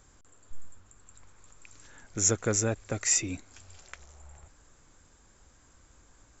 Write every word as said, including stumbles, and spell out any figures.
заказать такси